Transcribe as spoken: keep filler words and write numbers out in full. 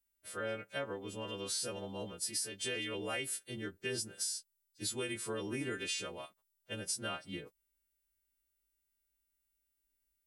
forever was one of those seminal moments. He said, Jay, your life and your business is waiting for a leader to show up, and it's not you.